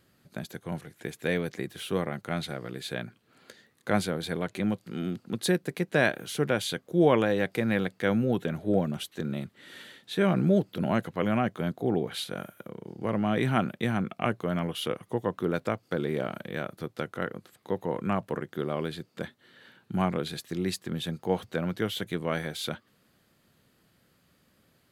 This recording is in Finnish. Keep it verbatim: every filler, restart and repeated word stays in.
näistä konflikteista eivät liity suoraan kansainväliseen, kansainväliseen lakiin. Mutta mut se, että ketä sodassa kuolee ja kenelle käy muuten huonosti, niin se on muuttunut aika paljon aikojen kuluessa. Varmaan ihan, ihan aikojen alussa koko kylä tappeli ja, ja tota, koko naapurikylä oli sitten mahdollisesti listimisen kohteena, mutta jossakin vaiheessa